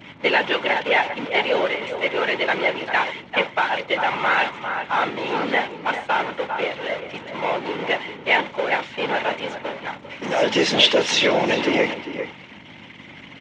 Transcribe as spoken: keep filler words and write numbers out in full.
della geografia interiore e esteriore della mia vita, che parte da Mars a Min, passando per Titmoning e ancora fino a Ratisbona. In all diesen Stationen, die